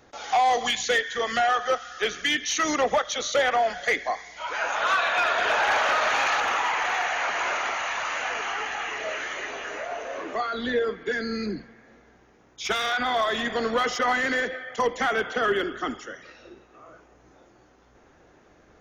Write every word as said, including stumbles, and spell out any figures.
All we say to America is be true to what you said on paper. If I lived in China or even Russia or any totalitarian country,